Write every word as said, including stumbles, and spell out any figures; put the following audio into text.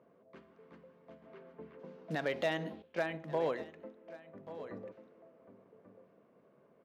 Number ten, Trent Bolt.